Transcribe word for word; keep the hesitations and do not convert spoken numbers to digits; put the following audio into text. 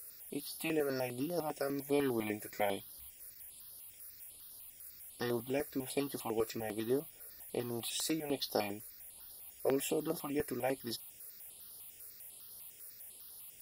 It's still an idea that I'm very willing to try. I would like to thank you for watching my video and see you next time. Also, don't forget to like this